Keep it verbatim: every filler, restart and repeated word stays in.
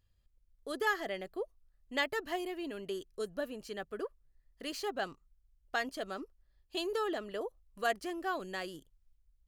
ఉదాహరణకు, నటభైరవి నుండి ఉద్భవించినప్పుడు రిషభం, పంచమం హిందోళంలో వర్జ్యంగా ఉన్నాయి.